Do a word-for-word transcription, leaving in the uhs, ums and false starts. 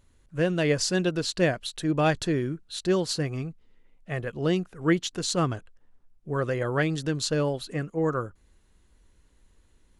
Then they ascended the steps two by two, still singing, and at length reached the summit, where they arranged themselves in order.